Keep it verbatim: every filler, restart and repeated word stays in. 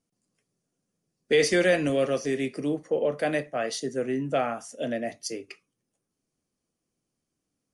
Beth yw'r enw a roddir i grŵp o organebau sydd yr un fath yn enetig?